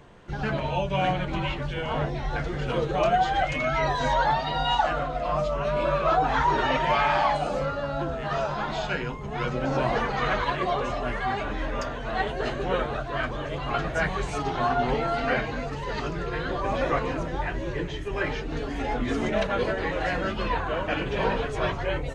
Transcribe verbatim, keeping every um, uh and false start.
Hold on if you need to. Those products you need to sale of revenue bonds. Manufacturing on roll thread, undertaking construction and installation using at a time